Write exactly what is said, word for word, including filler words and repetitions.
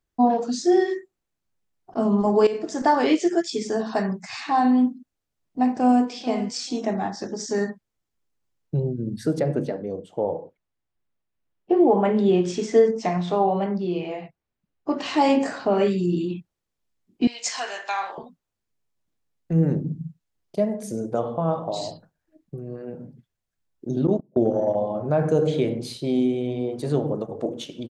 哦，可是，嗯，我也不知道诶，这个其实很看那个天气的嘛，是不是？嗯，是这样子讲没有错。因为我们也其实讲说，我们也不太可以预测得到。嗯，这样子的话哦，嗯，如果那个天气就是我们如果不去一